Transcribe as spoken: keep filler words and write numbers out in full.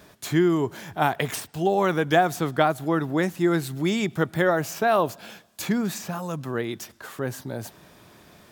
to uh, explore the depths of God's word with you as we prepare ourselves to celebrate Christmas.